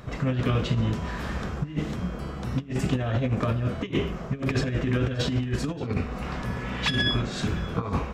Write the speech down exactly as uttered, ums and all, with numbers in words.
テクノロジカルチェンジで技術的な変化によって要求されている新しい技術を習得する。